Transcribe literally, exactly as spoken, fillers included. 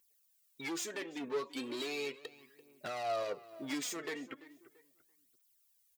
You shouldn't be working late. Uh, you shouldn't